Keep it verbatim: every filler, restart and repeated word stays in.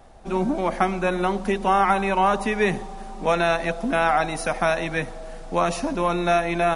حمدا لا انقطاع لراتبه ولا إقلاع لسحائبه، وأشهد أن لا إله